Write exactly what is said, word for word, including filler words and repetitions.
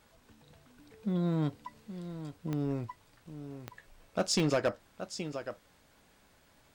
Hmm. Hmm. Hmm. That seems like a. That seems like a.